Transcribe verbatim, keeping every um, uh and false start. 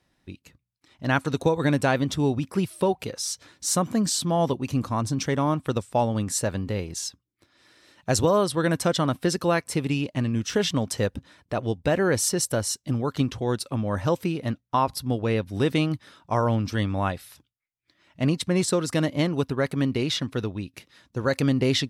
week. And after the quote, we're going to dive into a weekly focus, something small that we can concentrate on for the following seven days. As well as we're going to touch on a physical activity and a nutritional tip that will better assist us in working towards a more healthy and optimal way of living our own dream life. And each minisode is going to end with the recommendation for the week. The recommendation